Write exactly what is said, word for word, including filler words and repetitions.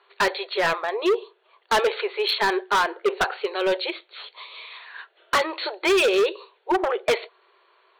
at Germany. I'm a physician and a vaccinologist, and today we will